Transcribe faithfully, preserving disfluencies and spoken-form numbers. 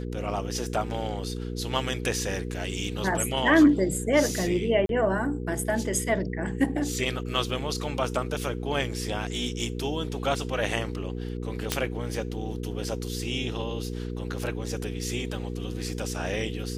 pero a la vez estamos sumamente cerca y nos vemos... Bastante cerca, sí, diría yo, ¿eh? Bastante cerca. Sí, no, nos vemos con bastante frecuencia. Y, y tú, en tu caso, por ejemplo, ¿con qué frecuencia tú, tú ves a tus hijos? ¿Con qué frecuencia te visitan o tú los visitas a ellos?